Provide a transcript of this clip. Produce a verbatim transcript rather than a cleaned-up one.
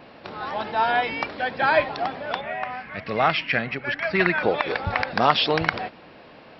At the last change, it was clearly Caulfield. Marsland